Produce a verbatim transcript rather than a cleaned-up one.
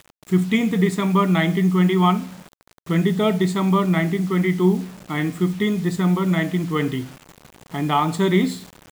fifteenth December nineteen twenty-one, twenty-third December nineteen twenty-two and fifteenth December nineteen twenty. And the answer is